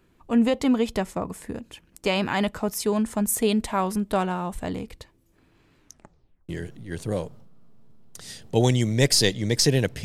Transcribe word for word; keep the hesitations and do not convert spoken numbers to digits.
und wird dem Richter vorgeführt, der ihm eine Kaution von zehntausend Dollar auferlegt. Your, your throat. But when you mix it, you mix it in a